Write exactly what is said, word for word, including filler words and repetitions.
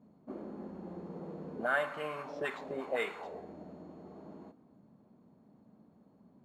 nineteen sixty-eight.